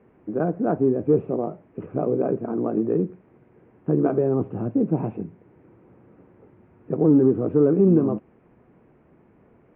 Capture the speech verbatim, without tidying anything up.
لكن إذا تيسر إخفاء ذلك عن والديك تجمع بين المصلحتين فحسن. يقول النبي صلى الله عليه وسلم إنما